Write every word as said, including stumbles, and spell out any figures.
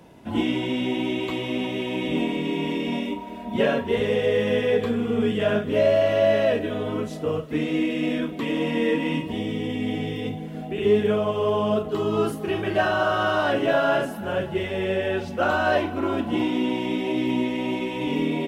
И я верю, я верю, что ты впереди, вперед устремляясь, надеждой в груди.